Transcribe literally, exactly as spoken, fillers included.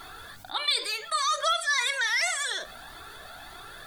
おめでとうございます。